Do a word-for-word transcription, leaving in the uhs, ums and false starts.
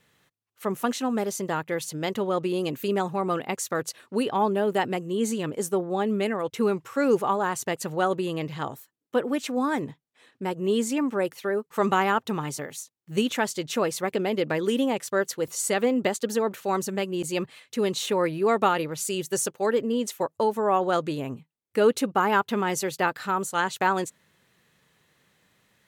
From functional medicine doctors to mental well-being and female hormone experts, we all know that magnesium is the one mineral to improve all aspects of well-being and health. But which one? Magnesium Breakthrough from Bioptimizers, the trusted choice recommended by leading experts with seven best-absorbed forms of magnesium to ensure your body receives the support it needs for overall well-being. Go to bioptimizers dot com slash balance.